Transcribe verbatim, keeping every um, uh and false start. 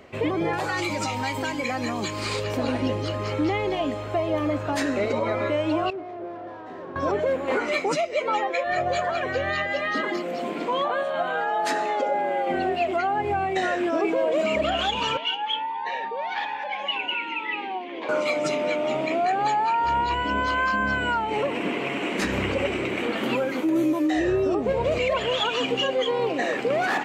नहीं नहीं पे आने का नहीं पे यो उधर उधर के मार